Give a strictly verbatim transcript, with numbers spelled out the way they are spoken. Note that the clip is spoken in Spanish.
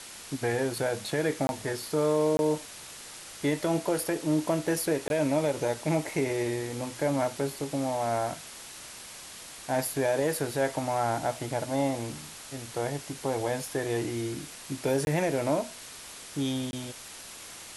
Ve, o sea, chévere, como que esto tiene todo un coste, un contexto detrás, ¿no? La verdad, como que nunca me ha puesto como a, a estudiar eso, o sea, como a, a fijarme en, en todo ese tipo de western y, y todo ese género, ¿no? Y